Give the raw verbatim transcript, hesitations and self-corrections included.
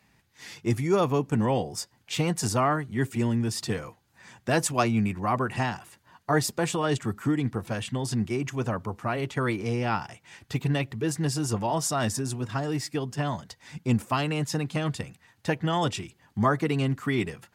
If you have open roles, chances are you're feeling this too. That's why you need Robert Half. Our specialized recruiting professionals engage with our proprietary A I to connect businesses of all sizes with highly skilled talent in finance and accounting, technology, marketing, and creative,